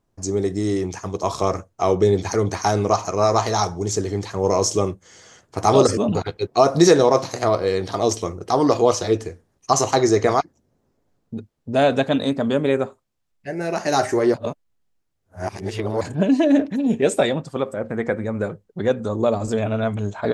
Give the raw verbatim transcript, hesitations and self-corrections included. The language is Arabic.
زميلي جه امتحان متاخر، او بين امتحان وامتحان راح راح يلعب ونسى اللي فيه امتحان وراه اصلا. فتعمل له اصلا. حوار. اه نسى اللي وراه امتحان امتحان اصلا، اتعمل له حوار ساعتها. حصل حاجه زي كده معاك؟ ده ده كان ايه، كان بيعمل ايه ده؟ يعني راح يلعب شويه. اه. آه، ماشي جنب واحد. يا اسطى ايام الطفوله بتاعتنا دي كانت جامده أوي. بجد والله العظيم، يعني انا اعمل حاجه